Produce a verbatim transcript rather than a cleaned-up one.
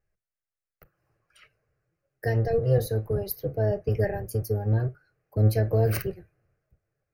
Kantauri osoko estropadatik garrantzitsuenak Kontxakoak dira.